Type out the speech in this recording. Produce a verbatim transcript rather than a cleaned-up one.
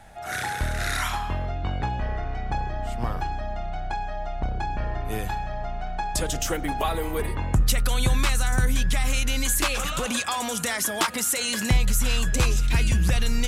Yeah. Touch a trend, be wildin' with it. Check on your mans, I heard he got hit in his head, but he almost died, so I can say his name cause he ain't dead. How you let a nigga